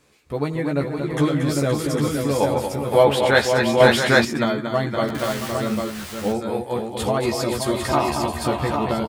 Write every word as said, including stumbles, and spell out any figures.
But when you're going to glue yourself to the floor whilst dressed in, whilst dressed in, you know, rainbow cones, or, or, or tie yourself to a car so people don't